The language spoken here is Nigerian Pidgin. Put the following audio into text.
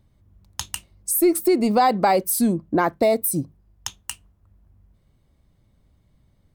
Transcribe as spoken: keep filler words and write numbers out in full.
sixty divided by two na thirty.